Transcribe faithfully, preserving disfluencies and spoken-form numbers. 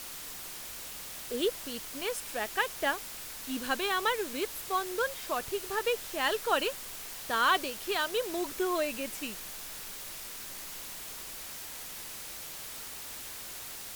এই ফিটনেস ট্র্যাকারটা কীভাবে আমার হৃদস্পন্দন সঠিকভাবে খেয়াল করে তা দেখে আমি মুগ্ধ হয়ে গেছি।